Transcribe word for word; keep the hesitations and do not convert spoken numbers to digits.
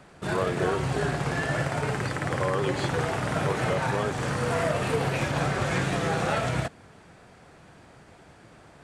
Running down. The Harleys. Horseback ride.